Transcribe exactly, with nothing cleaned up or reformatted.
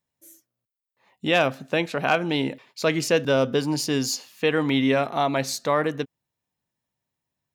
Yeah, f- thanks for having me. So, like you said, the business is Fitter Media. Um, I started the